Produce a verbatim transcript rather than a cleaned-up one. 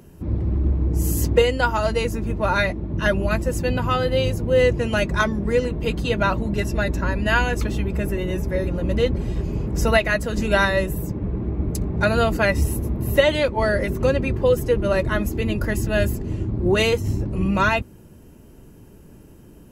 spend the holidays with people I, I want to spend the holidays with. And like, I'm really picky about who gets my time now, especially because it is very limited. So like I told you guys, I don't know if I said it or it's going to be posted, but like I'm spending Christmas with my